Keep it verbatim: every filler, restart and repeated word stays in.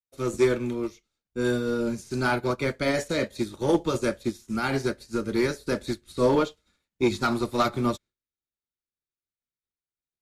fazermos, uh, encenar qualquer peça, é preciso roupas, é preciso cenários, é preciso adereços, é preciso pessoas, e estamos a falar que o nosso